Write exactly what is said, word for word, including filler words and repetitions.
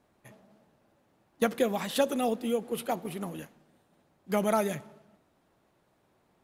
जबकि वहशत ना होती हो, कुछ का कुछ ना हो जाए, घबरा जाए।